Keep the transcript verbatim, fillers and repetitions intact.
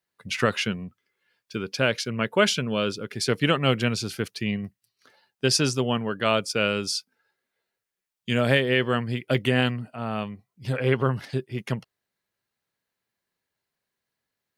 construction to the text. And my question was, okay, so if you don't know Genesis fifteen, this is the one where God says, you know, hey, Abram, he, again, um, you know, Abram, he, he completely